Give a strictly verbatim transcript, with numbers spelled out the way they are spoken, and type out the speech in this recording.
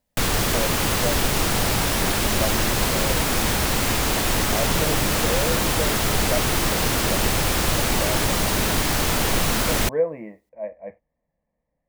But really, I, I